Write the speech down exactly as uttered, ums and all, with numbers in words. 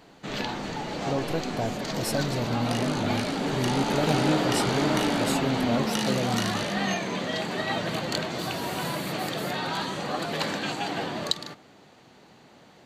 Però el tractat de Sant Germà d'Albany prohibí clarament la seva unificació entre Àustria i Alemanya.